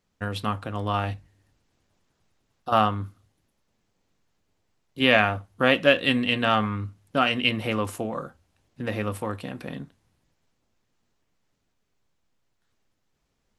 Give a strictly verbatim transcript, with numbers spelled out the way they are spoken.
is not gonna lie. Um, yeah, right. That in in um no, in in Halo four, in the Halo four campaign.